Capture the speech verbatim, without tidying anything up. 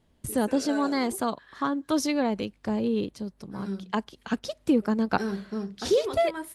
そう、私もね、そう、半年ぐらいで一回、ちょっともう飽き、うん。飽き、飽きっていうかなんか、うんうん。聞いて、飽きもきます